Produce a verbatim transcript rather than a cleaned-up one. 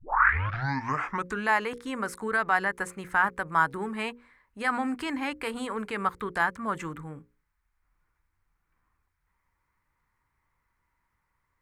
رحمت اللہ علیہ کی مذکورہ بالا تصنیفات اب معدوم ہیں یا ممکن ہے کہیں ان کے مخطوطات موجود ہوں؟